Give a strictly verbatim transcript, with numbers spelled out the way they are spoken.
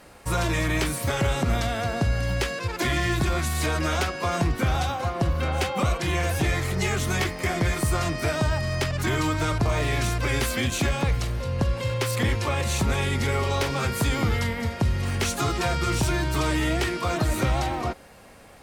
Скрипач наигрывал мотивы, что для души твоей